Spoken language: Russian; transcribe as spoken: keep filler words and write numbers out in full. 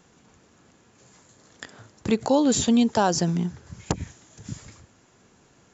приколы с унитазами